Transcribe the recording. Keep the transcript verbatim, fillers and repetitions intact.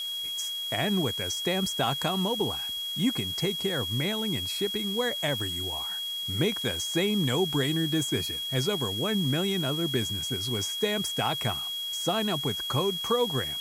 And with the Stamps dot com mobile app, you can take care of mailing and shipping wherever you are. Make the same no-brainer decision as over one million other businesses with Stamps dot com. Sign up with code PROGRAM